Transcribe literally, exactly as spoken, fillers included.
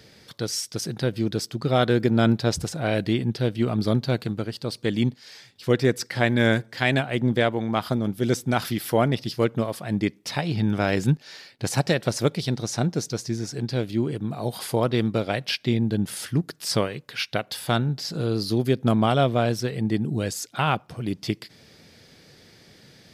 Das, das Interview, das du gerade genannt hast, das A R D-Interview am Sonntag im Bericht aus Berlin. Ich wollte jetzt keine, keine Eigenwerbung machen und will es nach wie vor nicht. Ich wollte nur auf ein Detail hinweisen. Das hatte etwas wirklich Interessantes, dass dieses Interview eben auch vor dem bereitstehenden Flugzeug stattfand. So wird normalerweise in den U S A Politik